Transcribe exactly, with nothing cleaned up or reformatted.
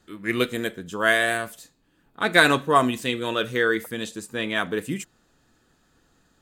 we're looking at the draft. I got no problem you think we're going to let Harry finish this thing out. But if you